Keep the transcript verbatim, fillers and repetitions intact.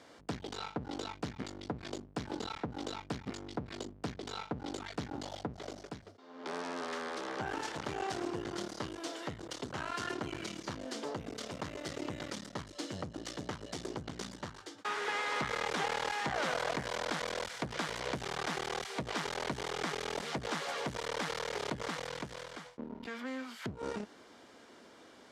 Give me the